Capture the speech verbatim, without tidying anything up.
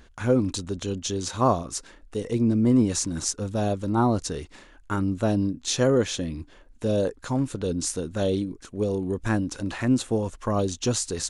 home to the judge's heart, the ignominiousness of their venality, and then cherishing the confidence that they will repent and henceforth prize justice